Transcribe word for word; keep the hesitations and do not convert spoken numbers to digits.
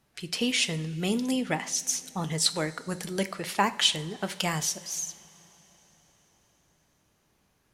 Reputation mainly rests on his work with the liquefaction of gases.